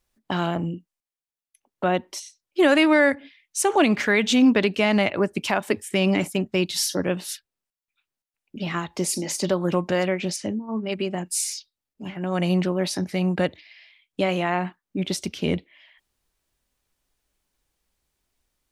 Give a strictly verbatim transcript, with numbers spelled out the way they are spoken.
Um, but, you know, they were somewhat encouraging. But again, with the Catholic thing, I think they just sort of, yeah, dismissed it a little bit or just said, well, maybe that's, I don't know, an angel or something. But yeah, yeah, you're just a kid.